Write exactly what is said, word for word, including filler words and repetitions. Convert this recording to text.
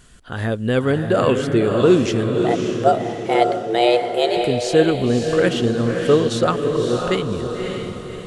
I have never indulged the illusion that the book had made any considerable impression on philosophical opinion.